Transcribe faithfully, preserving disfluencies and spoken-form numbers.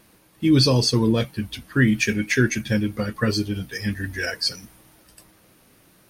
He was also elected to preach at a church attended by President Andrew Jackson.